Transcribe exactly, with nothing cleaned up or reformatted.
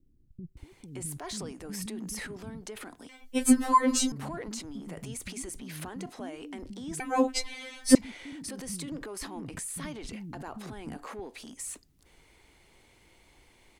especially those students who learn differently. It's important, important to me that these pieces be fun to play and easily wrote, so the student goes home excited about playing a cool piece.